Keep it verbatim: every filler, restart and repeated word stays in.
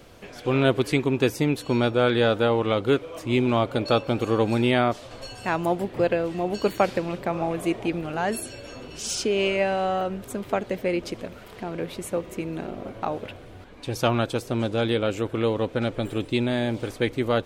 Spune-ne puțin cum te simți cu medalia de aur la gât, imnul a cântat pentru România. Da, mă bucur, mă bucur foarte mult că am auzit imnul azi și uh, sunt foarte fericită că am reușit să obțin uh, aur. Ce înseamnă această medalie la Jocurile Europene pentru tine în perspectiva